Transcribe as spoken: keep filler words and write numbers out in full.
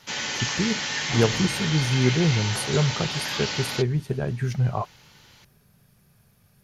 Теперь я выступлю с заявлением в своем качестве представителя Южной Африки.